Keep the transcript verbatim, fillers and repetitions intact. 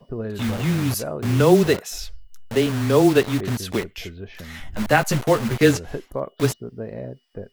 use know this. They know that you can switch, and that's important because with that they add that